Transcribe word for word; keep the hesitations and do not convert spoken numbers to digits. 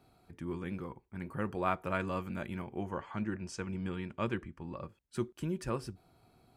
Duolingo, an incredible app that I love and that, you know, over one hundred seventy million other people love. So can you tell us